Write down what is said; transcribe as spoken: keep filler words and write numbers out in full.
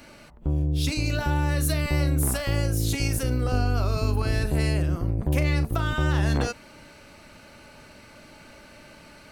She lies and says she's in love with him. Can't find a